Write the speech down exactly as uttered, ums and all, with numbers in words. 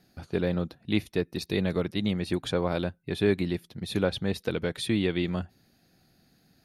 lahti läinud, lift jättis teinekord inimesi ukse vahele ja söögilift, mis üles meestele peaks süüa viima.